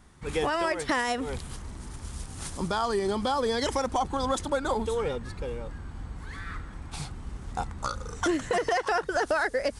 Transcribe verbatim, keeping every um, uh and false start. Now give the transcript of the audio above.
Again, One more worry. time. I'm ballying, I'm ballying. I gotta find a popcorn the rest of my nose. Don't worry, I'll just cut it out. That was horrid.